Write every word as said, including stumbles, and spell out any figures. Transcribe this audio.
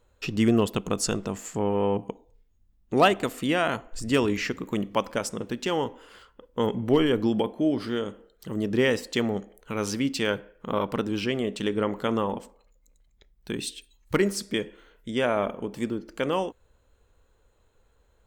девяносто процентов лайков, я сделаю еще какой-нибудь подкаст на эту тему, более глубоко уже внедряясь в тему развития, продвижения телеграм-каналов. То есть, в принципе, я вот веду этот канал